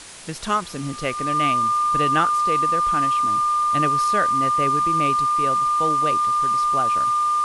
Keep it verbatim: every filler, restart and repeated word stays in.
Miss Thompson had taken their names, but had not stated their punishment, and it was certain that they would be made to feel the full weight of her displeasure.